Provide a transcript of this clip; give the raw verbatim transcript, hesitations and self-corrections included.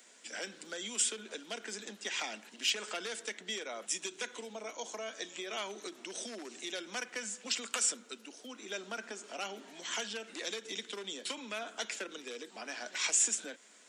عندما يوصل المركز الامتحان باش يلقى لافتة كبيرة، تزيد تذكروا مرة أخرى اللي راهو الدخول إلى المركز مش القسم، الدخول إلى المركز راهو محجر بآلات إلكترونية. ثم أكثر من ذلك معناها حسسنا